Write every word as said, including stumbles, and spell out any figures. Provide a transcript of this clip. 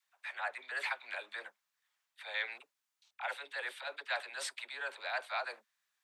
احنا قاعدين بنضحك من قلبنا، فاهمني؟ عارف انت الافيهات بتاعت الناس الكبيره، تبقى قاعد في قعده